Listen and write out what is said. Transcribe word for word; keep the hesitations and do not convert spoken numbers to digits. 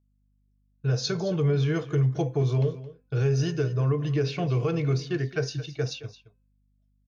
La seconde mesure que nous proposons réside dans l'obligation de renégocier les classifications.